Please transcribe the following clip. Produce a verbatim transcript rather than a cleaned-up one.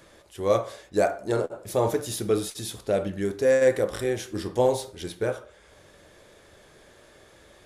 Tu vois, il y a, il y en a- enfin, en fait, il se base aussi sur ta bibliothèque. Après, je, je pense, j'espère.